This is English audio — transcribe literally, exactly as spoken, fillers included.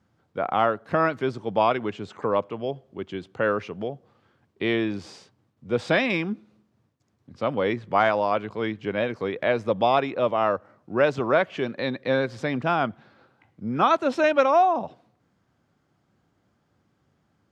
that our current physical body, which is corruptible, which is perishable, is the same, in some ways, biologically, genetically, as the body of our resurrection, and, and at the same time, not the same at all.